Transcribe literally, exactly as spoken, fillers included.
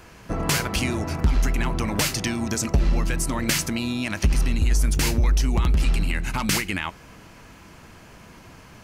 Grab a pew, I'm freaking out, don't know what to do. There's an old war vet snoring next to me, and I think he's been here since World War Two. I'm peeking here, I'm wigging out.